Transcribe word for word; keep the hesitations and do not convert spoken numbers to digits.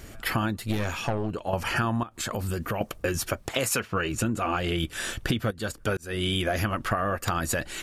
trying to get a hold of how much of the drop is for passive reasons, that is people are just busy, they haven't prioritised it,